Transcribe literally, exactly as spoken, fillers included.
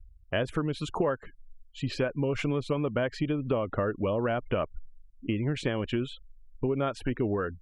As for Missus Quark, she sat motionless on the back seat of the dog cart, well wrapped up, eating her sandwiches, but would not speak a word.